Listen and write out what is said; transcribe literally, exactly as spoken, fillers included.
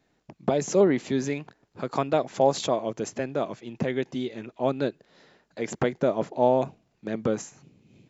By so refusing, her conduct falls short of the standard of integrity and honour expected of all members